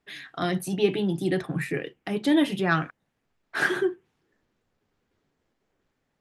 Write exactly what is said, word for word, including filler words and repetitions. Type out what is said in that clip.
呃，级别比你低的同事，哎，真的是这样。